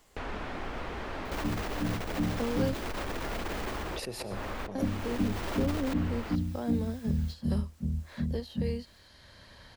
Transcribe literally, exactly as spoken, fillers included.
away. C'est ça. I've been doing this by myself. This reason